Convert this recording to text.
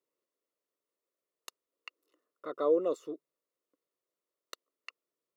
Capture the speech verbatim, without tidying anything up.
Kakauna su